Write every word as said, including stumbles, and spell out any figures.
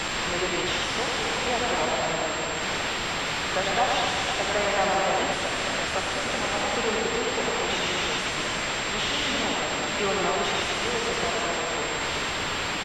Медовее число и аккуратно. Дождавшись, когда я дам водиться, со вкусом обкуриваю бутылку до получения. Еще немного, и он научится делать это.